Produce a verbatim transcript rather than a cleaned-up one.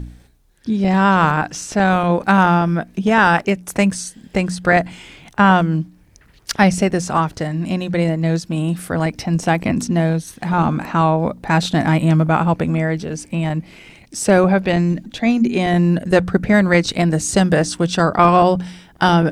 Yeah. So, um, yeah, it's thanks, thanks, Britt. Um, I say this often. Anybody that knows me for like ten seconds knows um, how passionate I am about helping marriages. And so have been trained in the Prepare, Enrich, and the SYMBIS, which are all um,